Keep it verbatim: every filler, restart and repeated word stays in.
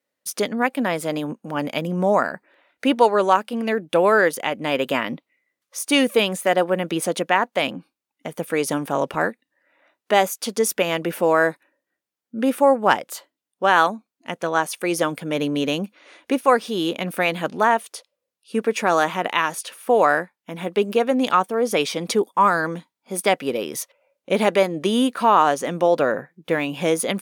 Just didn't recognize anyone anymore. People were locking their doors at night again. Stu thinks that it wouldn't be such a bad thing if the free zone fell apart. Best to disband before... Before what? Well, at the last free zone committee meeting, before he and Fran had left, Hugh Petrella had asked for and had been given the authorization to arm his deputies. It had been the cause in Boulder during his and